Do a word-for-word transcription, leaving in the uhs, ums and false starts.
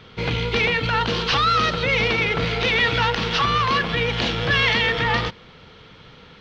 Hear my heartbeat, hear my heartbeat, baby.